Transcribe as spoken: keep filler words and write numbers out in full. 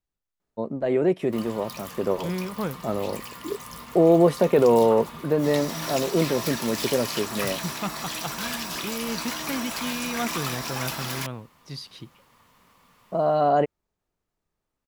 内容で求人情報あったんですけど、えーはい、あの応募したけど全然あのうんともふんとも言ってこなくてですねえー、絶対できますよね、中村さんの今の知識。あーあり